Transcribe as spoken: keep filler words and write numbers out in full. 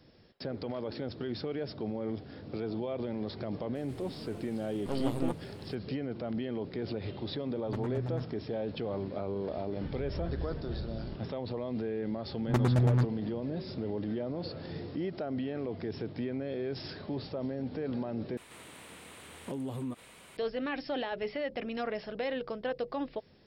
Se han tomado acciones previsorias como el resguardo en los campamentos, se tiene ahí equipo, se tiene también lo que es la ejecución de las boletas que se ha hecho al, al, a la empresa. ¿De cuánto es la...? Estamos hablando de más o menos cuatro millones de bolivianos, y también lo que se tiene es justamente el mantenimiento. dos de marzo la A B C determinó resolver el contrato con Fo